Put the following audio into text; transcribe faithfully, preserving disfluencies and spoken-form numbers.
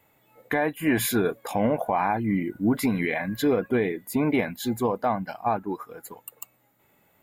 该剧是桐华与吴锦源这对经典制作档的二度合作。